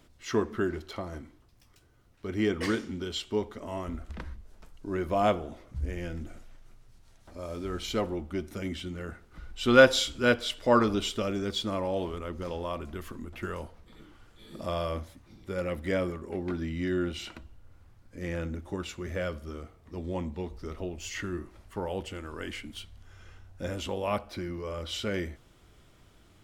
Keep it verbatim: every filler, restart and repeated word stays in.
short period of time. But he had written this book on revival, and uh, there are several good things in there. So that's that's part of the study. That's not all of it. I've got a lot of different material uh, that I've gathered over the years. And of course we have the, the one book that holds true for all generations. It has a lot to uh, say